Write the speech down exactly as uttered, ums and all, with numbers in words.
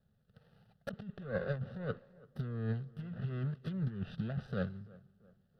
A teacher offered to give him English lesson.